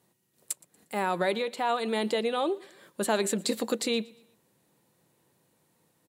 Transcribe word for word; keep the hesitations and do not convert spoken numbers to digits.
Our radio tower in Mount Dandenong was having some difficulty